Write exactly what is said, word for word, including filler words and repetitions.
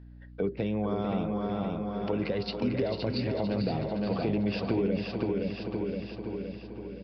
Eu tenho uma, um podcast ideal para te recomendar, porque ele mistura, mistura, mistura, mistura.